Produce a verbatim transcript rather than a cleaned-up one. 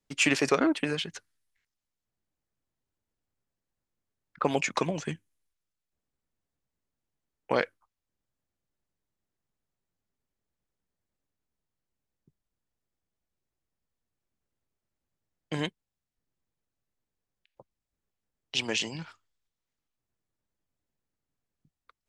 Et tu les fais toi-même ou tu les achètes? Comment tu comment on fait? Ouais. Mhm. J'imagine.